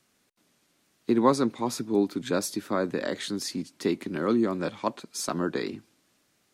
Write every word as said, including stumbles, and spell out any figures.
It was impossible to justify the actions he'd taken earlier on that hot, summer day.